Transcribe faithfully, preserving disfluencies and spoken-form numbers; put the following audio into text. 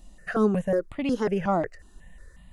home with a pretty heavy heart.